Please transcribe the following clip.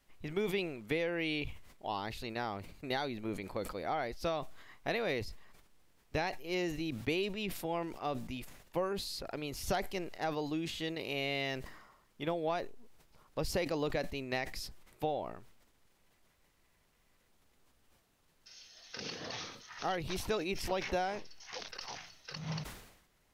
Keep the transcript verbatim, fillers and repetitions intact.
He's moving very... Well, actually now, now he's moving quickly. Alright, so, anyways, that is the baby form of the first, I mean, second evolution. And you know what? Let's take a look at the next form. Alright, he still eats like that.